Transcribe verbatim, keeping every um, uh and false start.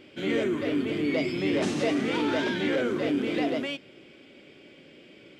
You, let me, let me, let me, let me, let me, let me.